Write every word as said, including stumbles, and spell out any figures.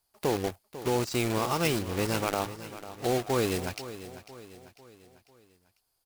と老人は雨に濡れながら大声で泣き、